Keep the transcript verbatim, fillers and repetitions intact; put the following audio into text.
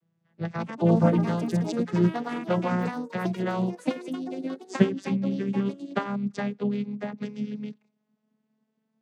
นะครับโอ้ไม่น่าจะก็คือระหว่างการที่เราเสพสิ่งนี้เยอะๆเสพสิ่งนี้เยอะๆตามใจตัวเองแบบไม่มีลิมิต